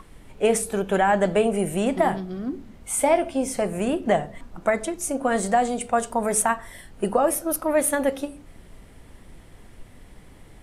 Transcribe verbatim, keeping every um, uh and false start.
estruturada, bem vivida? Uhum. Sério que isso é vida? A partir de cinco anos de idade a gente pode conversar igual estamos conversando aqui.